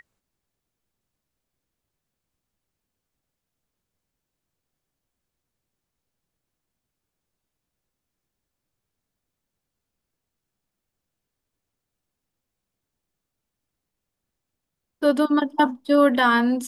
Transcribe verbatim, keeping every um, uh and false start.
तो तुम मतलब जो डांस